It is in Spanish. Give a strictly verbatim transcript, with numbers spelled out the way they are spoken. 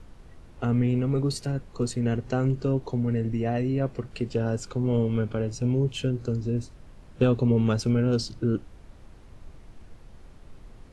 A mí no me gusta cocinar tanto como en el día a día porque ya es como me parece mucho, entonces veo como más o menos